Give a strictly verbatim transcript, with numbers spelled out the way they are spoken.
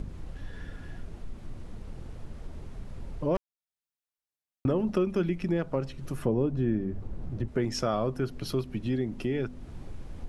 Não tanto ali que nem a parte que tu falou de, de pensar alto e as pessoas pedirem que